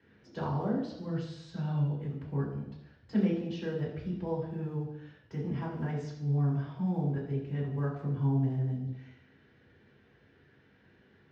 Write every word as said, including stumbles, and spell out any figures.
Dollars were so important to making sure that people who didn't have a nice warm home that they could work from home in and